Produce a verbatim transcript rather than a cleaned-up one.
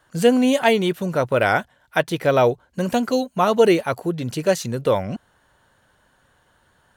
जोंनि आयनि फुंखाफोरा आथिखालाव नोंथांखौ माबोरै आखु दिन्थिगासिनो दं?